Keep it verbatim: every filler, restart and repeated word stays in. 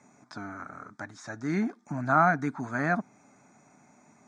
euh, palissadée, on a découvert